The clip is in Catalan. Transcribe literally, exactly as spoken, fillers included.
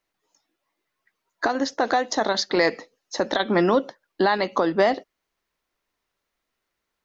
Cal destacar el xarrasclet, xatrac menut, l'ànec collver